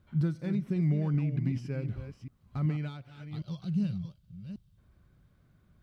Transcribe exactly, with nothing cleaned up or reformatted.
Does anything more need to be said? I mean, I, I again.